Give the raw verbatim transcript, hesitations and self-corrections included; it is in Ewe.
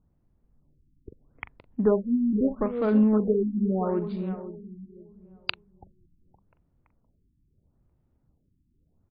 Ɖeviwo le fefenuwo ɖe liawo dzi.